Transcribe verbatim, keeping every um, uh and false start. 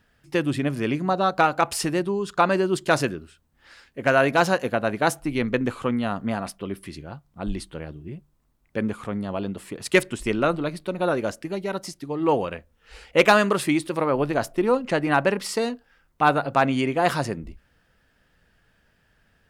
Είτε τους είναι ευδελίγματα, κα, κάψετε τους, κάμετε τους, πιάσετε τους. Εκαταδικάστηκε πέντε χρόνια με αναστολή φυσικά, άλλη ιστορία τούτη. Πέντε χρόνια βάλεν το φύλλο. Σκέφτου, στην Ελλάδα τουλάχιστον καταδικαστήκα για ρατσιστικό λόγο. Ρε. Έκαμε προσφυγή στο Ευρωπαϊκό Δικαστήριο και την απέρριψε πανηγυρικά έχασεν τη.